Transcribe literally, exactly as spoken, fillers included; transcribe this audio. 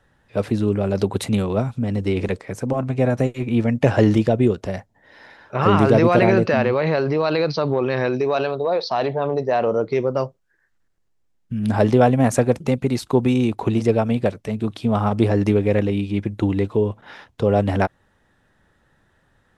या फिजूल वाला तो कुछ नहीं होगा, मैंने देख रखा है सब। और मैं कह रहा था एक इवेंट हल्दी का भी होता है, हाँ हल्दी का हल्दी भी वाले करा के तो लेते तैयार है हैं। भाई, हल्दी वाले के तो सब बोल रहे हैं, हल्दी वाले में तो भाई सारी फैमिली तैयार हो रखी है, बताओ। हम्म, हल्दी वाले में ऐसा करते हैं, फिर इसको भी खुली जगह में ही करते हैं, क्योंकि वहाँ भी हल्दी वगैरह लगेगी, फिर दूल्हे को थोड़ा नहला